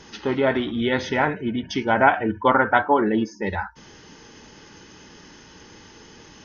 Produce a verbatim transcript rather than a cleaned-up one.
Historiari ihesean iritsi gara Elkorretako leizera.